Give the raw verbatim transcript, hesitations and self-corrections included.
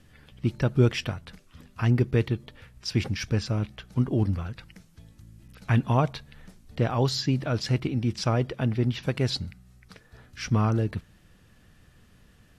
liegt der Bürgstadt, eingebettet zwischen Spessart und Odenwald. Ein Ort, der aussieht, als hätte ihn die Zeit ein wenig vergessen. Schmale,